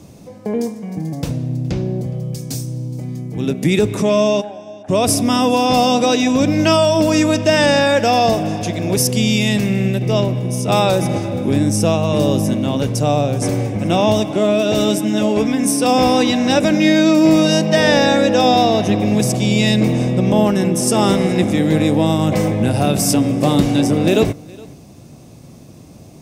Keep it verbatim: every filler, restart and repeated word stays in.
Well, a beat a crawl across my wall, girl, you wouldn't know you were there at all. Drinking whiskey in the golden stars, wind saws and all the tars, and all the girls and the women saw. You never knew that there at all. Drinking whiskey in the morning sun. If you really want to have some fun, there's a little